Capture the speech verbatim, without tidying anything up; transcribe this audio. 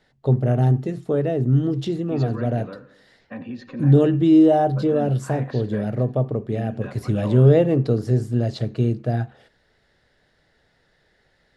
Comprar antes fuera es muchísimo He's a más barato. regular and he's No connected. olvidar But llevar then I saco, llevar expect ropa apropiada, in porque that si va a llover, platoon, entonces la chaqueta,